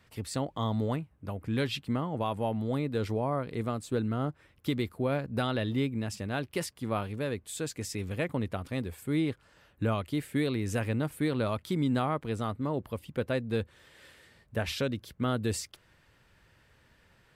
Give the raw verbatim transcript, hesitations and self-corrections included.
inscriptions en moins. Donc, logiquement, on va avoir moins de joueurs éventuellement québécois dans la Ligue nationale. Qu'est-ce qui va arriver avec tout ça? Est-ce que c'est vrai qu'on est en train de fuir le hockey, fuir les arénas, fuir le hockey mineur présentement au profit peut-être de, d'achat d'équipements de ski?